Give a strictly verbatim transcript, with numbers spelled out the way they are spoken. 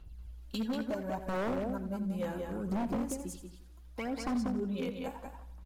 hijo de Rafael Garmendia Rodríguez y Teresa Murieta.